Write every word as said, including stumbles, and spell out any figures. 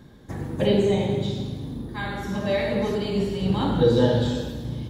Presente. Carlos Roberto Rodrigues Lima. Presente.